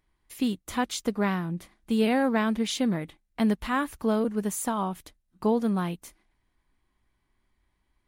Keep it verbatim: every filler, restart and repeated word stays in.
feet touched the ground, the air around her shimmered, and the path glowed with a soft, golden light.